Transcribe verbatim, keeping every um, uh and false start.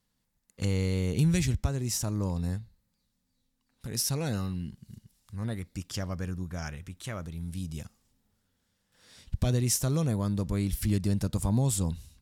E invece il padre di Stallone, per Stallone non, non è che picchiava per educare, picchiava per invidia. Il padre di Stallone, quando poi il figlio è diventato famoso,